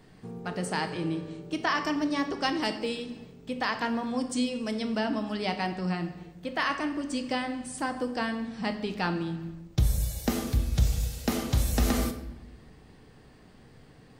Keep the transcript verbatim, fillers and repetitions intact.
Pada saat ini kita akan menyatukan hati, kita akan memuji, menyembah, memuliakan Tuhan. Kita akan pujikan, satukan hati kami.